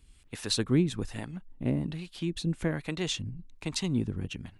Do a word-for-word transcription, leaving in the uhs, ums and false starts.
If this agrees with him, and he keeps in fair condition, continue the regimen.